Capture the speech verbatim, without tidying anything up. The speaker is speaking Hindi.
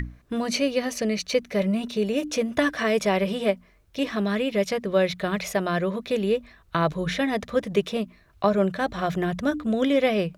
मुझे यह सुनिश्चित करने के लिए चिंता खाए जा रही है कि हमारी रजत वर्षगांठ समारोह के लिए आभूषण अद्भुत दिखें और उनका भावनात्मक मूल्य रहे।